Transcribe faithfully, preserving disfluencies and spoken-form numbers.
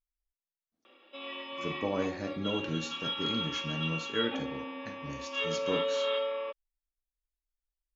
The boy had noticed that the Englishman was irritable and missed his books.